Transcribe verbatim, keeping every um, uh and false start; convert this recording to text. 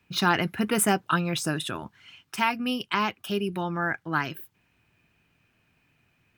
shot and put this up on your social. Tag me at Katie Bulmer Life.